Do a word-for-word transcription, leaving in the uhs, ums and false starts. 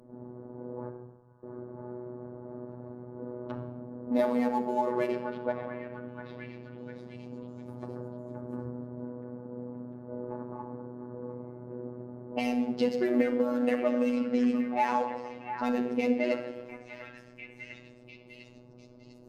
Now we have a board ready for special. And just remember, never leave the house unattended.